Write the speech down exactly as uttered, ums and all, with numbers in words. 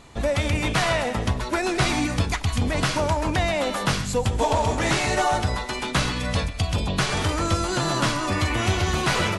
Baby, with me you got to make romance, so pour it on.